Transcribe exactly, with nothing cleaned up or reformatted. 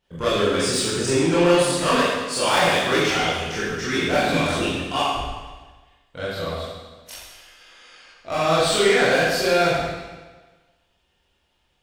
my brother and my sister because they knew no one else was coming. So I had a great childhood trick-or-treating. That got cleaned up. That's awesome. Uh, so yeah, that's, uh,